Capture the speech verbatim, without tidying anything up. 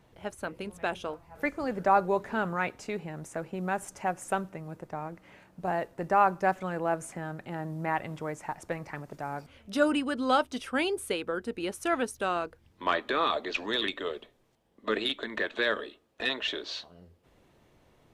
have something special. Frequently the dog will come right to him, so he must have something with the dog. But the dog definitely loves him, and Matt enjoys ha spending time with the dog. Jody would love to train Saber to be a service dog. My dog is really good, but he can get very anxious.